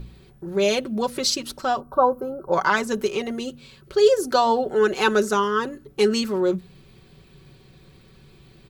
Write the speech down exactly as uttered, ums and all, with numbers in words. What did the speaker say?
read Wolf in Sheep's Clothing or Eyes of the Enemy, please go on Amazon and leave a review.